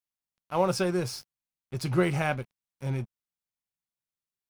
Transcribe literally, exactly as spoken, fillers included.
I want to say this. It's a great habit, and it